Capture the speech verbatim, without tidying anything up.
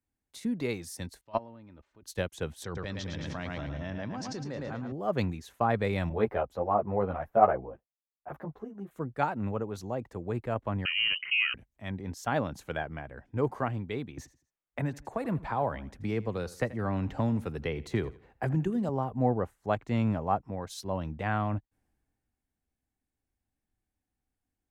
two days since following in the footsteps of Sir, Sir Benjamin, Benjamin Franklin, Franklin, and I must admit, I'm loving these five a.m. wake-ups a lot more than I thought I would. I've completely forgotten what it was like to wake up on your and in silence for that matter, no crying babies. And it's quite empowering to be able to set your own tone for the day, too. I've been doing a lot more reflecting, a lot more slowing down,